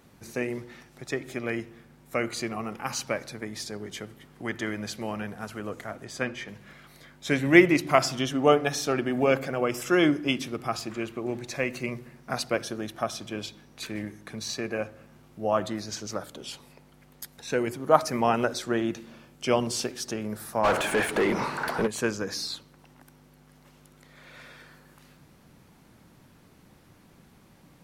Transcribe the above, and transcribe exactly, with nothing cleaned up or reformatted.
theme, particularly focusing on an aspect of Easter, which we're doing this morning as we look at the Ascension. So as we read these passages, we won't necessarily be working our way through each of the passages, but we'll be taking aspects of these passages to consider why Jesus has left us. So with that in mind, let's read John sixteen, five to fifteen. And it says this.